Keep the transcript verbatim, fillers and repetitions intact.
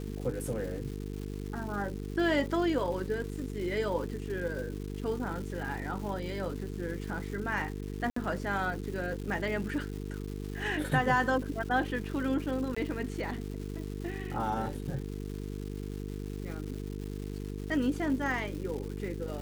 或者送人？啊，对，都有。我觉得自己也有，就是收藏起来，然后也有就是尝试卖，但是好像这个买的人不是很多，大家都可能当时初中生都没什么钱。啊，这样的。那您现在有这个